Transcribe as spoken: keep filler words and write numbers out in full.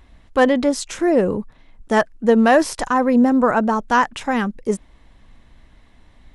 But it is true that the most I remember about that tramp is